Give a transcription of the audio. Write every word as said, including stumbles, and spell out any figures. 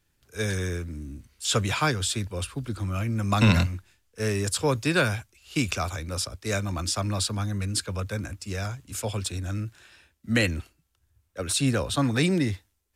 Øh, så vi har jo set vores publikum i øjnene mange mm. gange. Øh, jeg tror, det der helt klart har ændret sig, det er, når man samler så mange mennesker, hvordan at de er i forhold til hinanden. Men jeg vil sige, der var sådan rimelig